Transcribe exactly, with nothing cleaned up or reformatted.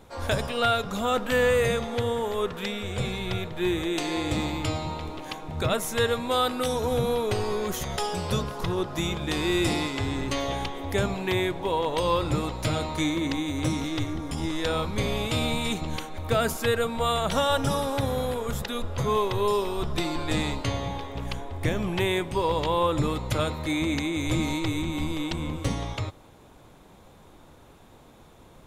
একলা ঘরে মরি রে কাছের মানুষ দুঃখ দিলে কেমনে বলো থাকি আমি কাছের মানুষ দুঃখ দিলে কেমনে বলো থাকি।